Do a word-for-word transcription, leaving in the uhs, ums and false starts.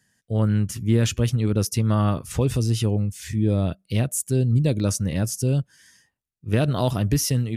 Und wir sprechen über das Thema Vollversicherung für Ärzte, niedergelassene Ärzte, werden auch ein bisschen